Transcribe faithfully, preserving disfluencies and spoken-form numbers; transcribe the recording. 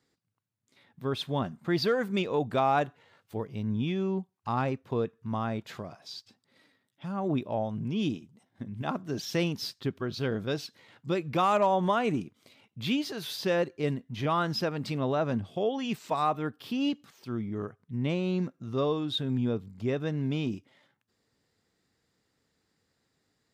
Verse one, preserve me, O God, for in you I put my trust. How we all need, not the saints to preserve us, but God Almighty. Jesus said in John seventeen eleven, Holy Father, keep through your name those whom you have given me.